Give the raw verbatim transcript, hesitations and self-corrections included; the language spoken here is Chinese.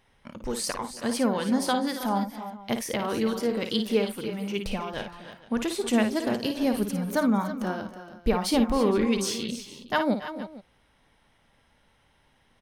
不少，而且我那时候是从 X L U 这个 E T F 里面去挑的，我就是觉得这个 E T F 怎么这么的表现不如预期，但我